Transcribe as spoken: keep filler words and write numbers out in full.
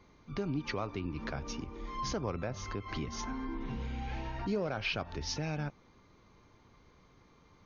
dăm nicio altă indicație, să vorbească piesa. E ora șapte seara.